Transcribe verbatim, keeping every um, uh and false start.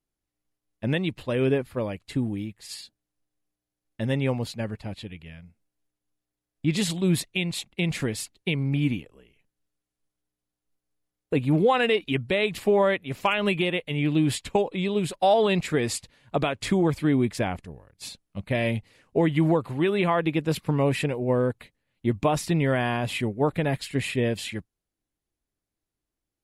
and then you play with it for like two weeks, and then you almost never touch it again. You just lose in- interest immediately. Like, you wanted it, you begged for it, you finally get it, and you lose to- you lose all interest about two or three weeks afterwards, okay? Or you work really hard to get this promotion at work, you're busting your ass, you're working extra shifts, you're